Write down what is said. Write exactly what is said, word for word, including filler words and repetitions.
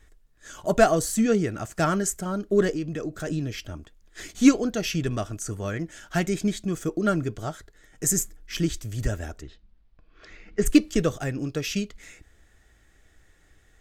Ob er aus Syrien, Afghanistan oder eben der Ukraine stammt. Hier Unterschiede machen zu wollen, halte ich nicht nur für unangebracht, es ist schlicht widerwärtig. Es gibt jedoch einen Unterschied,